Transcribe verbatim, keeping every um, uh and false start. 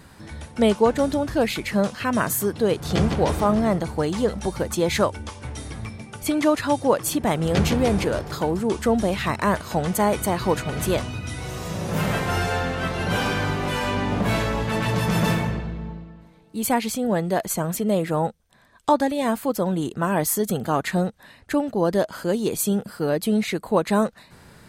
美国中东特使称，哈马斯对停火方案的回应不可接受。新州超过七百名志愿者投入中北海岸洪灾灾后重建。以下是新闻的详细内容。澳大利亚副总理马尔斯警告称，中国的核野心和军事扩张